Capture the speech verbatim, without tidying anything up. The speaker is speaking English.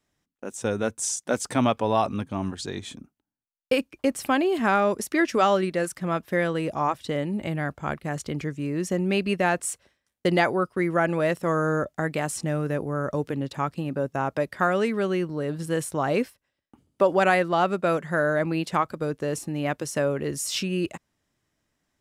That's uh, that's that's come up a lot in the conversation. It, it's funny how spirituality does come up fairly often in our podcast interviews, and maybe that's the network we run with, or our guests know that we're open to talking about that. But Carly really lives this life. But what I love about her, and we talk about this in the episode, is she